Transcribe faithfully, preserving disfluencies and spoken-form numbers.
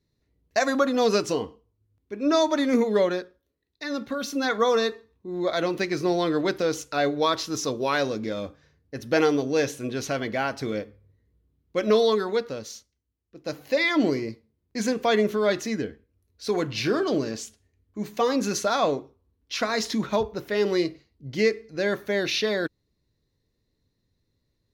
Everybody knows that song, but nobody knew who wrote it. And the person that wrote it, who I don't think is no longer with us, I watched this a while ago. It's been on the list and just haven't got to it, but no longer with us. But the family isn't fighting for rights either. So a journalist who finds this out tries to help the family get their fair share.